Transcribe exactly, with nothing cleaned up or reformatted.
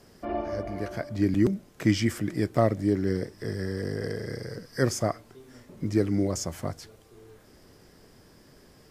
هذا اللقاء ديال اليوم كيجي في الاطار ديال ارساء ديال المواصفات